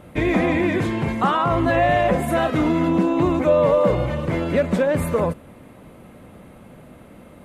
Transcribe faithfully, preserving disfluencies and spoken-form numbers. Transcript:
Al ne za dugo, jer često